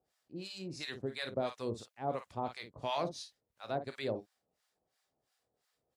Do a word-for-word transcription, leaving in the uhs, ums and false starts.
easy to forget about those out-of-pocket costs. Now, that could be a